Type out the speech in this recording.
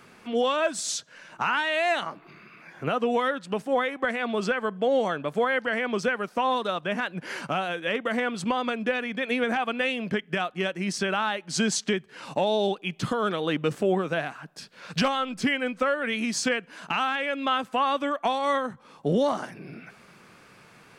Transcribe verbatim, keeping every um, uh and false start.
was I am. In other words, before Abraham was ever born, before Abraham was ever thought of, they hadn't, uh, Abraham's mama and daddy didn't even have a name picked out yet. He said, I existed all eternally before that. John ten and thirty, he said, I and my Father are one.